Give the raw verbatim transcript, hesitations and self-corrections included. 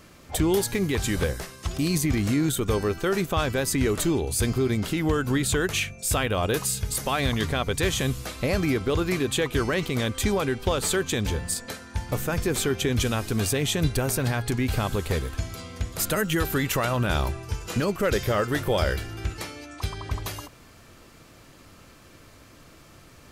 Tools can get you there. Easy to use with over thirty-five S E O tools, including keyword research, site audits, spy on your competition, and the ability to check your ranking on two hundred plus search engines. Effective search engine optimization doesn't have to be complicated. Start your free trial now. No credit card required.